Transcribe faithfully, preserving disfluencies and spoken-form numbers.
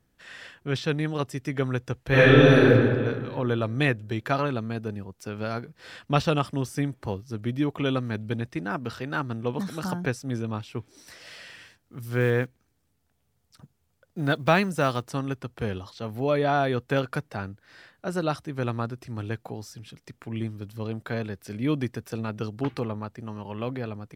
ושנים רציתי גם לטפל או ללמד, בעיקר ללמד אני רוצה, ומה שאנחנו עושים פה זה בדיוק ללמד בנתינה, בחינם, אני לא מחפש מזה משהו. ובא עם זה הרצון לטפל. עכשיו, הוא היה יותר קטן, אז הלכתי ולמדתי מלא קורסים של טיפולים ודברים כאלה, אצל יהודית, אצל נדר בוטו, למדתי נומרולוגיה, למדתי